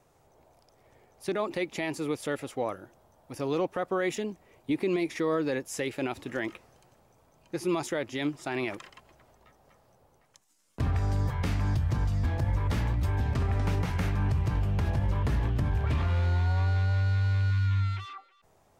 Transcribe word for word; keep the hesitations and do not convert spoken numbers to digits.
So don't take chances with surface water. With a little preparation, you can make sure that it's safe enough to drink. This is Muskrat Jim signing out.